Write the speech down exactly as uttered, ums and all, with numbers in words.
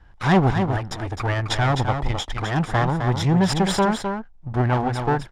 I wouldn't like to be the grandchild of a pinched grandfather, would you, Mister Sir? Bruno whispered.